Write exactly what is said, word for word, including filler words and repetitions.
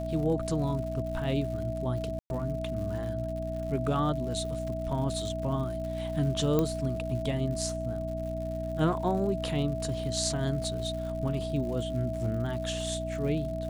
He walked along the pavement like a drunken man, regardless of the passers-by, and jostling against them, and only came to his senses when he was in the next street.